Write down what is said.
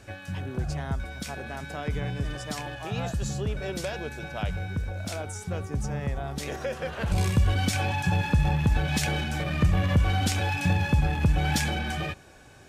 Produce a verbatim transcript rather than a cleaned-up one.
heavyweight champ. I've had a damn tiger in his helm. He used to sleep in bed with the tiger. Uh, that's that's insane. I mean.